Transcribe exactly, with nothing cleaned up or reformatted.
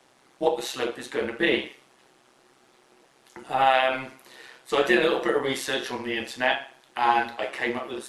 what the slope is going to be. Um, so I did a little bit of research on the internet, and I came up with